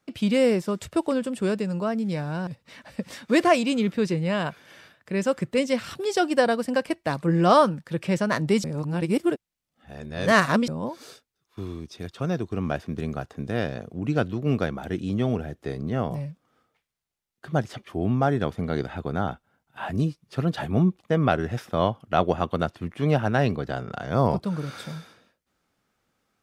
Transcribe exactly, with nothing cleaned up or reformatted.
비례해서 투표권을 좀 줘야 되는 거 아니냐. 왜 다 일 인 일 표제냐. 그래서 그때 이제 합리적이다라고 생각했다. 물론 그렇게 해서는 안 되죠. 네, 남이죠. 그 제가 전에도 그런 말씀드린 것 같은데 우리가 누군가의 말을 인용을 할 때는요. 네. 그 말이 참 좋은 말이라고 생각을 하거나 아니 저런 잘못된 말을 했어 라고 하거나 둘 중에 하나인 거잖아요. 보통 그렇죠.